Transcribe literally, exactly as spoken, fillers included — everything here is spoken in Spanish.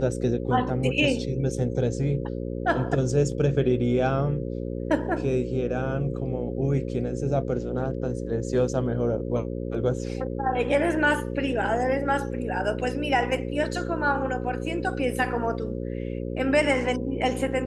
las que se cuentan muchos chismes entre sí. Entonces preferiría que dijeran como, uy, ¿quién es esa persona tan silenciosa? Mejor o algo así. Vale, que eres más privado, eres más privado. Pues mira, el veintiocho coma uno por ciento piensa como tú. En vez del el setenta